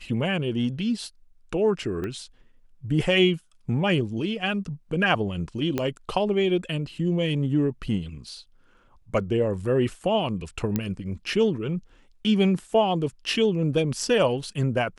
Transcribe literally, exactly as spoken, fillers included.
humanity, these torturers behave mildly and benevolently like cultivated and humane Europeans. But they are very fond of tormenting children, even fond of children themselves in that